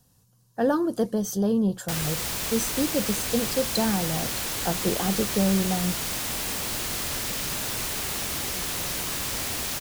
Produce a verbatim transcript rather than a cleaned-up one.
Along with the Besleney tribe, they speak a distinctive dialect of the Adygeri language.